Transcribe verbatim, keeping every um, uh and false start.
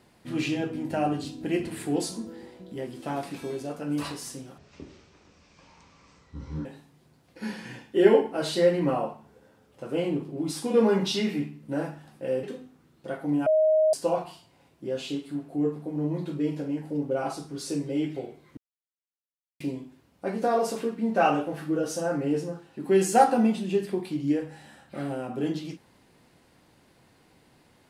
O Jean pintá-lo de preto fosco e a guitarra ficou exatamente assim, ó. Eu achei animal, tá vendo? O escudo eu mantive, né, é, para combinar com o estoque, e achei que o corpo combinou muito bem também com o braço por ser maple. Enfim, a guitarra ela só foi pintada, a configuração é a mesma, ficou exatamente do jeito que eu queria. A Brand